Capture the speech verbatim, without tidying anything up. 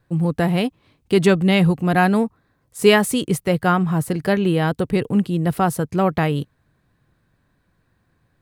معلوم ہوتا ہے کہ جب نئے حکمرانوں سیاسی استحکام حاصل کر لیا تو پھر ان کی نفاست لوٹ آئی۔